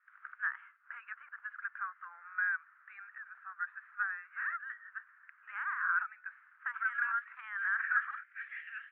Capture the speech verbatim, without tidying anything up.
Nej, Peg, jag tänkte att vi skulle prata om eh, din U S A versus Sverige-liv. Ja. Yeah. Jag kan inte... Say hello, Montana.